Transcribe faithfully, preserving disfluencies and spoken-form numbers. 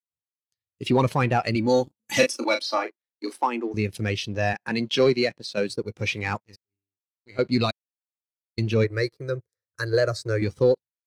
If you want to find out any more, head to the website. You'll find all the information there, and enjoy the episodes that we're pushing out. We hope you like, enjoyed making them, and let us know your thoughts.